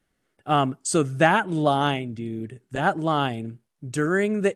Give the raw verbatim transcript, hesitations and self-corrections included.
Um, so that line, dude, that line during the